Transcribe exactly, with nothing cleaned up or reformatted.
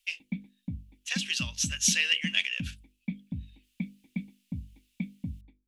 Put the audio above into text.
test results that say that you're negative.